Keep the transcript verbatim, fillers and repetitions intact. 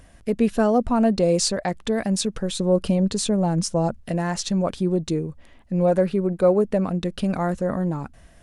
It befell upon a day Sir Ector and Sir Percival came to Sir Launcelot, and asked him what he would do, and whether he would go with them unto King Arthur or not.